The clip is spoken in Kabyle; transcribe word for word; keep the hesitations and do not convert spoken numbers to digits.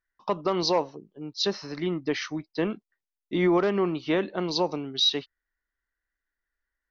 Faqeɣ-d anẓaden, nettat d Linda Swinton i yuran ungal Anẓad n Msaki.